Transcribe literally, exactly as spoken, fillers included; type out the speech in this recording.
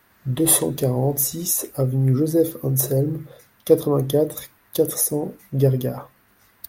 deux cent quarante-six avenue Joseph Anselme, quatre-vingt-quatre, quatre cents, Guergat